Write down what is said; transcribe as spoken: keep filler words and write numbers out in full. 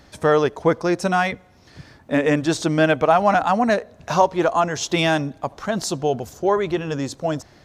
fairly quickly tonight in, in just a minute, but I want to I want to help you to understand a principle before we get into these points.